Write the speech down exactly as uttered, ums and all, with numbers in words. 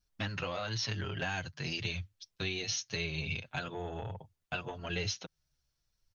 Me han robado el celular, te diré. Estoy este algo algo molesto.